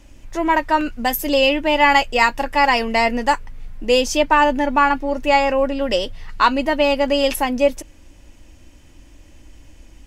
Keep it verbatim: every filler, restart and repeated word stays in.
ുമടക്കം ബസ്സിൽ ഏഴുപേരാണ് യാത്രക്കാരായി ഉണ്ടായിരുന്നത്. ദേശീയപാത നിർമ്മാണം പൂർത്തിയായ റോഡിലൂടെ അമിത വേഗതയിൽ സഞ്ചരിച്ച